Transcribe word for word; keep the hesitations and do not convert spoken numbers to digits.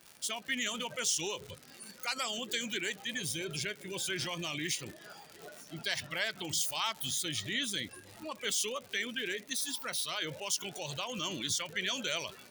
Isso é uma opinião de uma pessoa, pô. Cada um tem o direito de dizer, do jeito que vocês jornalistas interpretam os fatos, vocês dizem, uma pessoa tem o direito de se expressar. Eu posso concordar ou não, isso é a opinião dela.